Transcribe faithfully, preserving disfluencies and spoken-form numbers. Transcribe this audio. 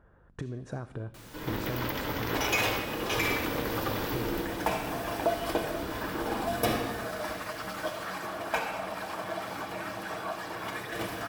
Two minutes after,